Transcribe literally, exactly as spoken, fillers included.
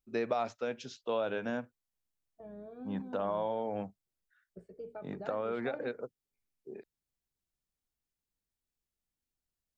estudei bastante história, né? Ah, Então, você tem então faculdade de eu já, história? eu-